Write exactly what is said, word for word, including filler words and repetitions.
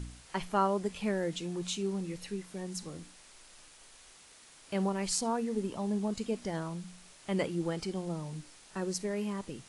I followed the carriage in which you and your three friends were. And when I saw you were the only one to get down, and that you went in alone, I was very happy.